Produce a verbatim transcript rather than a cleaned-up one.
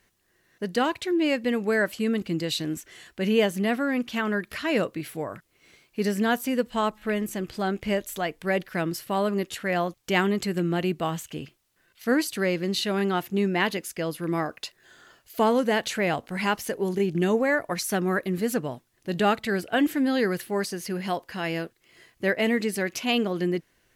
The doctor may have been aware of human conditions, but he has never encountered coyote before. He does not see the paw prints and plum pits like breadcrumbs following a trail down into the muddy bosque. First Raven, showing off new magic skills, remarked, "Follow that trail. Perhaps it will lead nowhere or somewhere invisible." The doctor is unfamiliar with forces who help coyote. Their energies are tangled in the